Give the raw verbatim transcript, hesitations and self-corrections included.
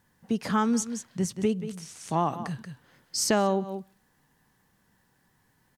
becomes this big fog. So